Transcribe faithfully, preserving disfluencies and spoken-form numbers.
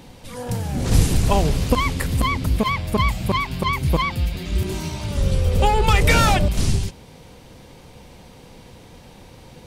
Oh, fuck, fuck, fuck, fuck, fuck, fuck, fuck. Oh my god!